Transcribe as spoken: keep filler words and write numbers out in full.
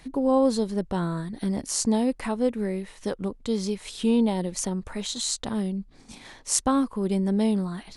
The walls of the barn and its snow-covered roof that looked as if hewn out of some precious stone sparkled in the moonlight.